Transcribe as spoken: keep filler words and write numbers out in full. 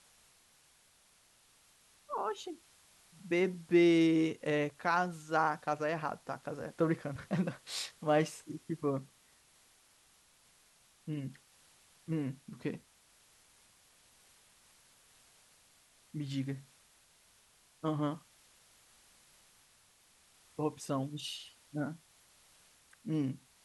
Oxe, beber, é, casar. Casar é errado, tá? Casar, é- tô brincando. Mas, tipo, hum, hum, o quê? Me diga. Aham, corrupção. Ixi, ah, hum.